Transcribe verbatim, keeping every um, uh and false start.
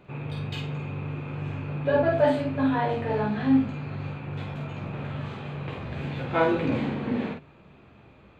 Dapat pasit na kain ka lang, Han. Sa kanin mo.